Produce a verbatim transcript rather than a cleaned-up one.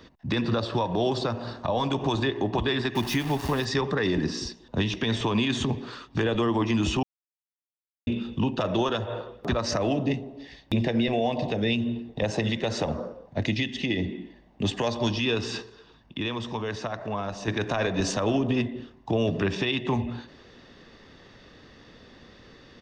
dentro da sua bolsa, aonde o poder, o poder executivo forneceu para eles. A gente pensou nisso, vereador Gordinho do Sul, lutadora pela saúde, encaminhamos ontem também essa indicação. Acredito que nos próximos dias iremos conversar com a secretária de saúde, com o prefeito,